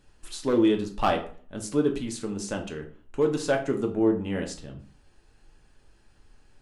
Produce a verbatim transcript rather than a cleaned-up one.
slowly at his pipe and slid a piece from the center, toward the sector of the board nearest him.